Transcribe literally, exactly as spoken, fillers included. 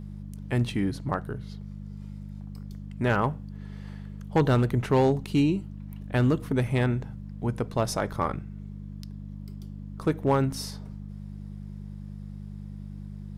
and choose Markers. Now, hold down the Control key and look for the hand with the plus icon. Click once,